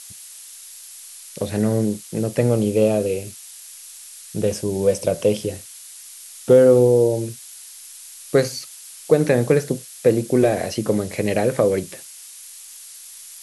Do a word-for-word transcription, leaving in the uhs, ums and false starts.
O sea, no, no tengo ni idea de, de su estrategia. Pero, pues, cuéntame, ¿cuál es tu película así como en general favorita?